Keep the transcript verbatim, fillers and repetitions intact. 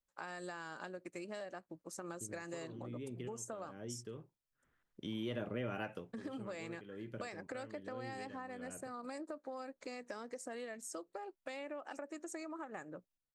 a, la, a lo que te dije de la pupusa más Sí, me grande del acuerdo muy mundo. bien que era uno Gusto, vamos. cuadradito y era re barato, porque yo me acuerdo Bueno, que lo vi para bueno, creo que te comprármelo voy a y era dejar muy en este barato. momento porque tengo que salir al súper, pero al ratito seguimos hablando.